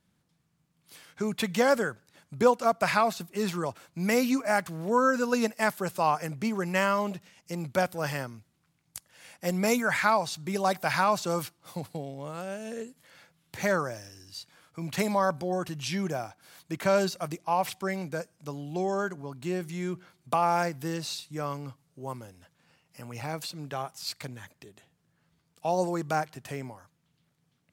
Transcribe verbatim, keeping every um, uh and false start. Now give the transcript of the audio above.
who together built up the house of Israel. May you act worthily in Ephrathah and be renowned in Bethlehem. And may your house be like the house of, what? Perez, whom Tamar bore to Judah, because of the offspring that the Lord will give you by this young woman. And we have some dots connected all the way back to Tamar.